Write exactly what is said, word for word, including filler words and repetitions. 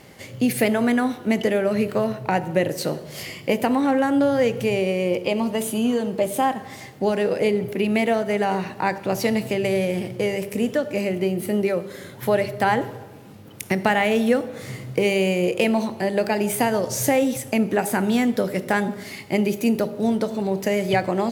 y fenómenos meteorológicos adversos. Estamos hablando de que hemos decidido empezar por el primero de las actuaciones que les he descrito, que es el de incendio forestal. Para ello eh, hemos localizado seis emplazamientos que están en distintos puntos, como ustedes ya conocen.